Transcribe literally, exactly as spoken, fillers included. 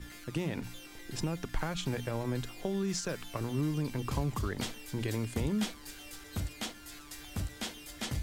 Again, it's not the passionate element wholly set on ruling and conquering and getting fame.